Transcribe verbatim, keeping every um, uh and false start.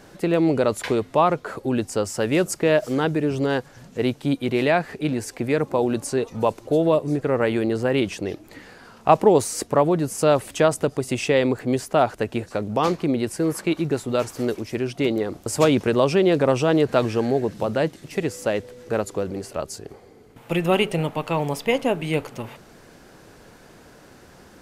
Городской парк, улица Советская, набережная реки Ирелях или сквер по улице Бабкова в микрорайоне Заречный. Опрос проводится в часто посещаемых местах, таких как банки, медицинские и государственные учреждения. Свои предложения горожане также могут подать через сайт городской администрации. Предварительно пока у нас пять объектов.